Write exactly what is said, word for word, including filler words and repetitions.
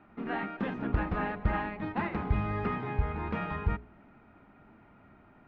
Black Mister Black, Black, Black.